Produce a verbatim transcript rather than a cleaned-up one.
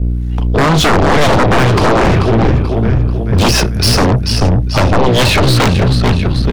onze rue Albert Gros, dix, cent, cent, à Romilly-sur-Seine.